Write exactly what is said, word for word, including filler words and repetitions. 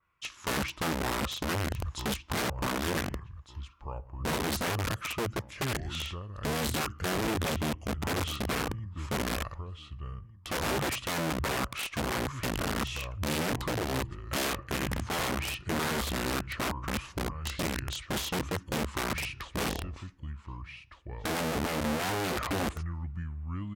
It's first or last name. It's his proper name. It's his proper name. Is that actually the case? Or is there any biblical precedent for that? Precedent to understand the backstory for this? We need to look at a verse in Isaiah chapter fourteen, specifically verse twelve. Specifically verse twelve. And it will be really